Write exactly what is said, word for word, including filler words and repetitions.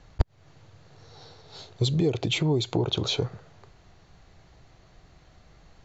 сбер ты чего испортился